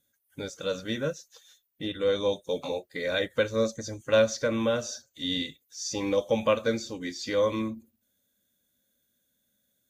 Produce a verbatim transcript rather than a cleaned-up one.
nuestras vidas. Y luego como que hay personas que se enfrascan más y si no comparten su visión